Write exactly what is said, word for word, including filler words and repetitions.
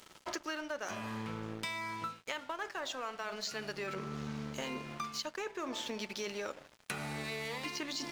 Yaptıklarında da. Yani bana karşı olan davranışlarında diyorum. Yani şaka yapıyormuşsun gibi geliyor. Bir türlü ciddi